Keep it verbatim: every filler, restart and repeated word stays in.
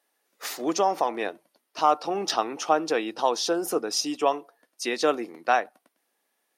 服装方面，他通常穿着一套深色的西装，结着领带。